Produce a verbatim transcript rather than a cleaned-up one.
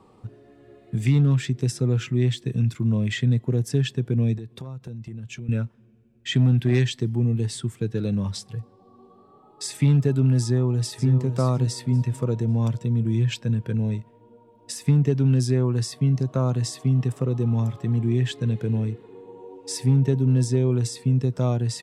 Vino și te sălășluiește întru noi și ne curățește pe noi de toată întinăciunea și mântuiește bunule sufletele noastre. Sfinte Dumnezeule, Sfinte tare, Sfinte fără de moarte, miluiește-ne pe noi. Sfinte Dumnezeule, Sfinte tare, Sfinte fără de moarte, miluiește-ne pe noi. Sfinte Dumnezeule, Sfinte tare,